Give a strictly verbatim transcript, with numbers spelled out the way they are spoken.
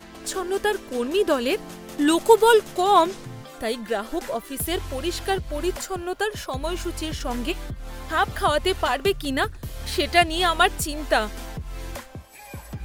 পরিচ্ছন্নতার কর্মী দলের লোকবল কম, তাই গ্রাহক অফিসের পরিষ্কার পরিচ্ছন্নতার সময়সূচির সঙ্গে খাপ খাওয়াতে পারবে কিনা সেটা নিয়ে আমার চিন্তা।